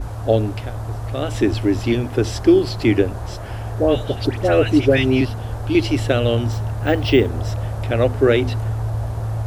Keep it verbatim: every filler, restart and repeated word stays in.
On-campus classes resume for school students, while hospitality venues, beauty salons and gyms can operate